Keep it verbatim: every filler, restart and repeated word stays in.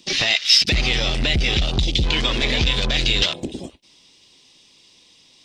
Facts. Back it up, back it up. Two, two, three gon' make a nigga back it up.